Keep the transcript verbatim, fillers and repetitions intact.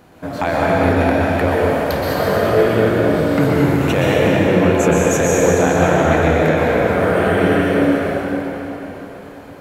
I let that go. Okay, let's say it one more time.